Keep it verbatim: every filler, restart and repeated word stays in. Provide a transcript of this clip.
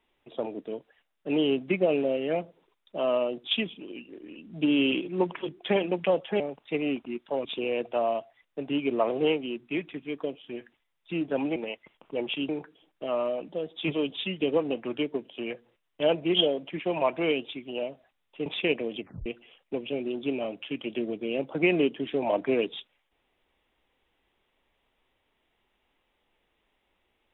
samgudo ani digalaya chief the look to turn look to turn city the toche da dig langne gi due to because chi jamni ne yamshin the chi so chi de gam do de ko chi and the to show madre chi ya tin che do ji be lo chen lin jin na chu de de ko de yan phagin ne to show madre